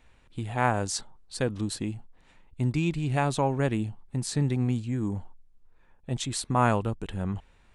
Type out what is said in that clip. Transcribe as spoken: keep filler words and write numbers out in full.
"He has," said Lucy. "Indeed he has already, in sending me you." And she smiled up at him.